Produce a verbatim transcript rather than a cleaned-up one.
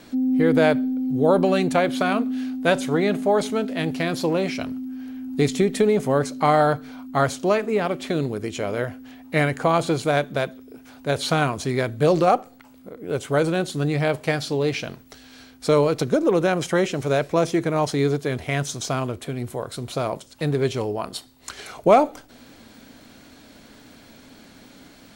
Hear that warbling type sound? That's reinforcement and cancellation. These two tuning forks are, are slightly out of tune with each other, and it causes that, that, that sound. So you got build up, that's resonance, and then you have cancellation. So it's a good little demonstration for that. Plus you can also use it to enhance the sound of tuning forks themselves, individual ones. Well,